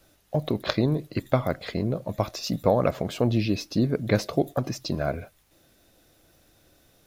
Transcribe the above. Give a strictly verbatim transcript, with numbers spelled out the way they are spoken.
endocrines et paracrines en participant à la fonction digestive gastro-intestinale.